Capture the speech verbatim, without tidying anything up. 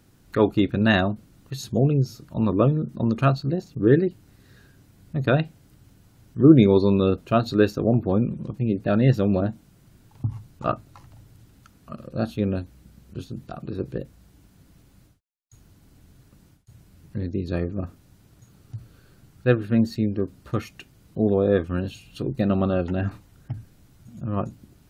goalkeeper now. Chris Smalling's on the loan on the transfer list, really? Okay. Rooney was on the transfer list at one point. I think he's down here somewhere. But I'm actually gonna just adapt this a bit. Move these over. Everything seemed to have pushed all the way over, and it's sort of getting on my nerves now. Alright,